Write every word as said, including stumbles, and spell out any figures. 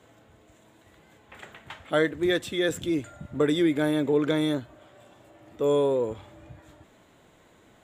Height भी अच्छी है इसकी, बड़ी हुई गायें हैं, गोल गायें हैं। तो